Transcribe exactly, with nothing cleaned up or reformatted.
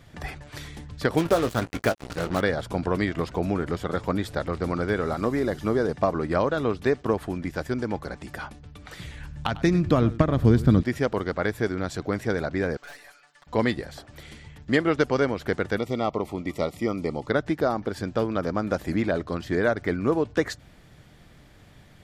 Se juntan los anticatis, las mareas, Compromís, los comunes, los errejonistas, los de Monedero, la novia y la exnovia de Pablo y ahora los de Profundización Democrática. Atento al párrafo de esta noticia porque parece de una secuencia de la vida de Brian. Comillas. Miembros de Podemos que pertenecen a Profundización Democrática han presentado una demanda civil al considerar que el nuevo texto